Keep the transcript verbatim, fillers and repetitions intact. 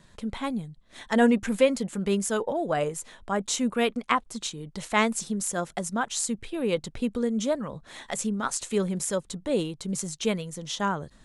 companion, and only prevented from being so always by too great an aptitude to fancy himself as much superior to people in general as he must feel himself to be to Missus Jennings and Charlotte.